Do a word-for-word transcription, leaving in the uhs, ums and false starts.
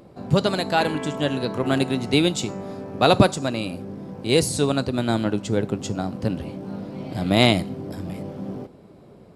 అద్భుతమైన కార్యములు చూసినట్లుగా కృపను అనుగ్రహించి దీవించి బలపరచమని యేసు ఉన్నతమైన నామమున అడుగుచు వేడుకొంచున్నాం తండ్రి. ఆమేన్.